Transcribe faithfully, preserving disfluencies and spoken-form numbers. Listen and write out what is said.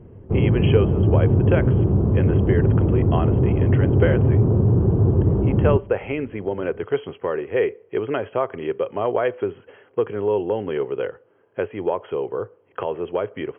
He even shows his wife the text, in the spirit of complete honesty and transparency. He tells the Hainsey woman at the Christmas party, hey, it was nice talking to you, but my wife is looking a little lonely over there. As he walks over, he calls his wife beautiful.